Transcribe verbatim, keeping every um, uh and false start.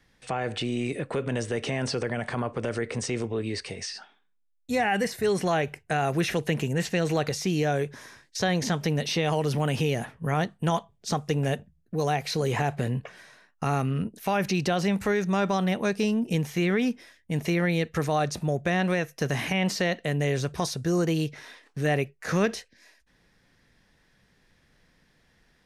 five G equipment as they can, so they're going to come up with every conceivable use case. Yeah, this feels like uh, wishful thinking. This feels like a C E O saying something that shareholders want to hear, right? Not something that will actually happen. Um, five G does improve mobile networking in theory. In theory, it provides more bandwidth to the handset, and there's a possibility that it could.